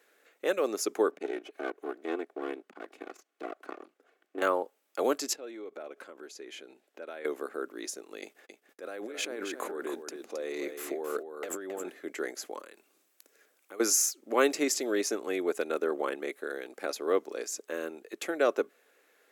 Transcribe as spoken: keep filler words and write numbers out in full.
and on the support page at organic wine podcast dot com. Now, I want to tell you about a conversation that I overheard recently that I wish I had recorded to play for everyone who drinks wine. I was wine tasting recently with another winemaker in Paso Robles, and it turned out that